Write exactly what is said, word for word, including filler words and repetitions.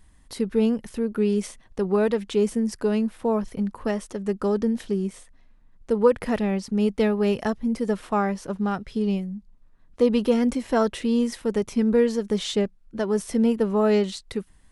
to bring through Greece the word of Jason's going forth in quest of the golden fleece, the woodcutters made their way up into the forests of Mount Pelion. They began to fell trees for the timbers of the ship that was to make the voyage to